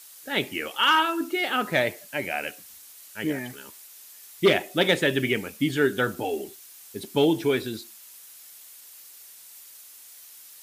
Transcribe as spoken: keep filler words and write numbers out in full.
Thank you. Oh, yeah, okay. I got it. I got yeah. you now. Yeah, like I said to begin with, these are they're bold. It's bold choices.